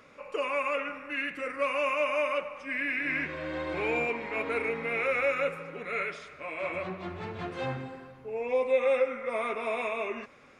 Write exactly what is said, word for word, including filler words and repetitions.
Tal mite raggi, donna per me funesta, o bella vai,